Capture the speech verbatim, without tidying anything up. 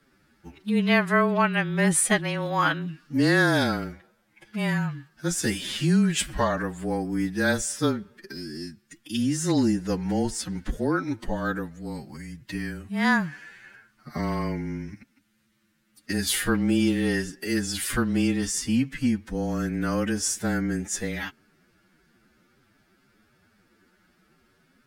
You never want to miss anyone. Yeah. Yeah. That's a huge part of what we, that's the, uh, easily the most important part of what we do. Yeah. Um, is for me to, is for me to see people and notice them and say,